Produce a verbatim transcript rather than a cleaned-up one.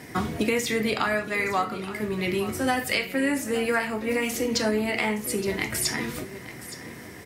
You guys really are a very welcoming community. So that's it for this video. I hope you guys enjoy it and see you next time.